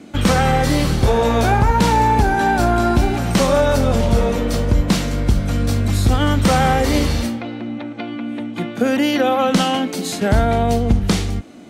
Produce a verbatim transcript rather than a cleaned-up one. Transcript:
Somebody, you put it all on yourself.